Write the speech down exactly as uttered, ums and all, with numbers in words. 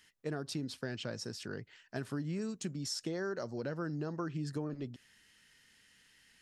in our team's franchise history. And for you to be scared of whatever number he's going to